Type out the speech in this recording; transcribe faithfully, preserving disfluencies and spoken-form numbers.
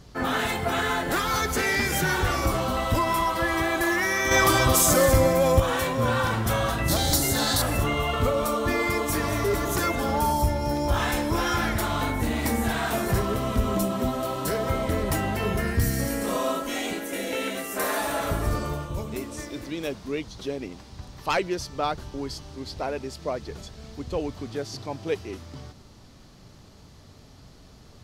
A great journey. Five years back, we, we started this project. We thought we could just complete it.